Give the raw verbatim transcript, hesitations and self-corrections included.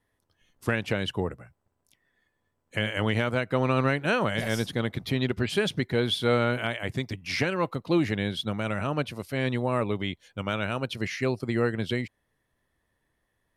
franchise quarterback. And, and we have that going on right now, and, yes. and it's going to continue to persist because uh, I, I think the general conclusion is no matter how much of a fan you are, Luby, no matter how much of a shill for the organization,